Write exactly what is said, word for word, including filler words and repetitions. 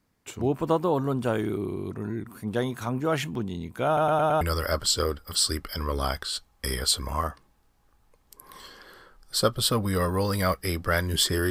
무엇보다도 언론 자유를 굉장히 강조하신 분이니까. Another episode of Sleep and Relax A S M R. This episode we are rolling out a brand new series